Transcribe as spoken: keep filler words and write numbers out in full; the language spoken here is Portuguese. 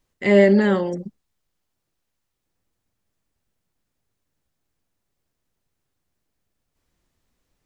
É, não.